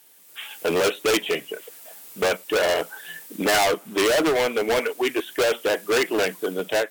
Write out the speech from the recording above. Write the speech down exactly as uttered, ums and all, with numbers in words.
unless they change it. But uh, now the other one, the one that we discussed at great length in the tax